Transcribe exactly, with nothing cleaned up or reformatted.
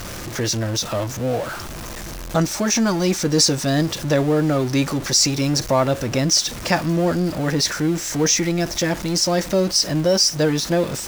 prisoners of war. Unfortunately for this event, there were no legal proceedings brought up against Captain Morton or his crew for shooting at the Japanese lifeboats, and thus there is no